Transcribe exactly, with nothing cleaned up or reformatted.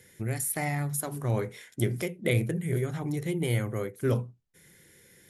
ra sao, xong rồi những cái đèn tín hiệu giao thông như thế nào, rồi luật